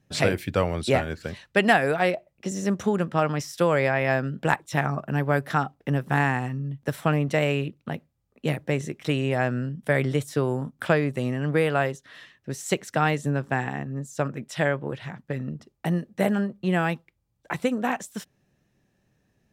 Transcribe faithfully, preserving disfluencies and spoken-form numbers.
Say okay. if you don't want to say yeah. anything. But no, I because it's an important part of my story. I um, blacked out and I woke up in a van the following day, like, yeah, basically um, very little clothing, and I realised there was six guys in the van and something terrible had happened. And then, you know, I, I think that's the